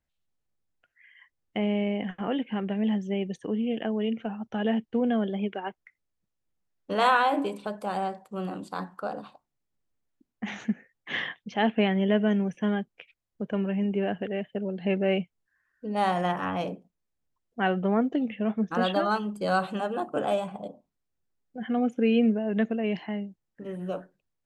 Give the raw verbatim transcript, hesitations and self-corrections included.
أه هقولك هم بعملها ازاي، بس قوليلي الأول، ينفع أحط عليها التونة ولا هيبعك؟ لا عادي تحطي عليها تونة، مش عارفة ولا حاجة. مش عارفة، يعني لبن وسمك وتمر هندي بقى في الآخر، ولا هيبقى ايه؟ لا لا عادي. على ضمانتك مش هروح على مستشفى. ضمانتي، اه احنا بناكل اي حاجة. احنا مصريين بقى بناكل أي حاجة. بالظبط.